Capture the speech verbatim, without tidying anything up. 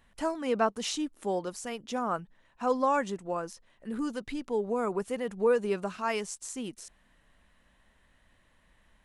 Tell me about the sheepfold of Saint John, how large it was, and who the people were within it worthy of the highest seats.